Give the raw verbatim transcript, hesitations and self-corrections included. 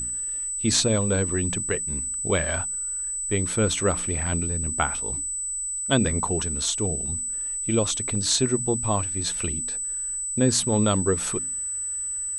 he sailed over into Britain, where, being first roughly handled in a battle, and then caught in a storm, he lost a considerable part of his fleet, no small number of foot